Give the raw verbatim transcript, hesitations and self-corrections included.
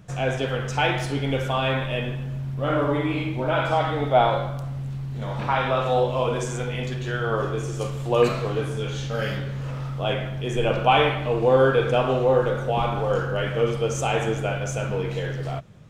as different types we can define. And remember, we need, we're not talking about, you know, high level, oh, this is an integer, or this is a float, or this is a string. Like, is it a byte, a word, a double word, a quad word, right? Those are the sizes that assembly cares about.